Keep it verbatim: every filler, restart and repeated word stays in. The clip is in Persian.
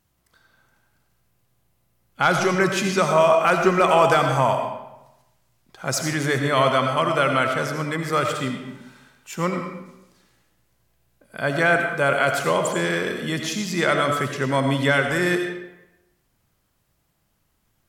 از جمله چیزها، از جمله آدم‌ها، تصویر ذهنی آدم‌ها رو در مرکزمون نمیذاشتیم، چون اگر در اطراف یه چیزی الان فکر ما میگرده،